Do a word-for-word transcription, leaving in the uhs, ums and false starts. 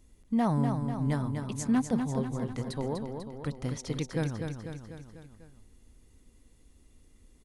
No, no, no, no, no, it's not the whole world at all, protested the girl.